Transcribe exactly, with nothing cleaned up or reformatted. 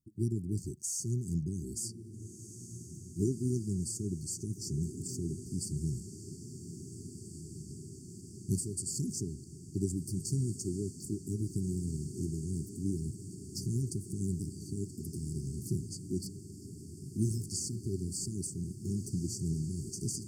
ordered with it sin and bliss, will it yield them a sort of destruction, a sort of peace and healing? And so it's essential that as we continue to work through everything we are able to, we are trying to find the heart of God in all things, which we have to separate ourselves from the unconditional embrace. This is